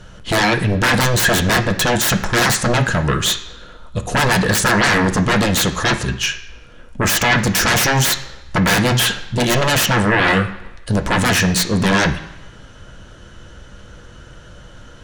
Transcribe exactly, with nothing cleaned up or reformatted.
Here, in buildings whose magnitude surpassed the newcomers, acquainted as they were with the buildings of Carthage, were stored the treasures, the baggage, the ammunition of war, and the provisions of the army.